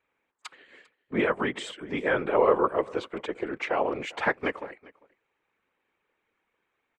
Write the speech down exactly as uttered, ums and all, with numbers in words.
We have reached the end, however, of this particular challenge technically.